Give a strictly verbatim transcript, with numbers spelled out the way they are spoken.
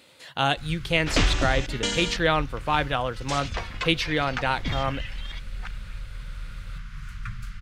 Uh, you can subscribe to the Patreon for five dollars a month, patreon dot com